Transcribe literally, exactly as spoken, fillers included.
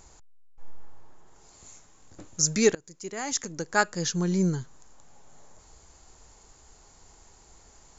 сбер а ты теряешь когда какаешь малина